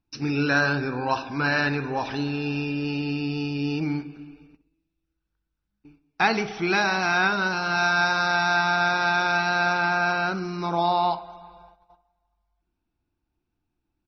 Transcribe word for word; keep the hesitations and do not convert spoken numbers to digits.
بسم الله الرحمن الرحيم ألف لام را